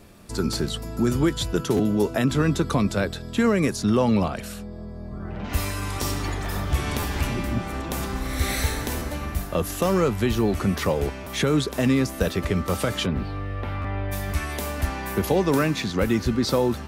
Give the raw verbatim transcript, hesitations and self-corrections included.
distances with which the tool will enter into contact during its long life. A thorough visual control shows any aesthetic imperfection. Before the wrench is ready to be sold,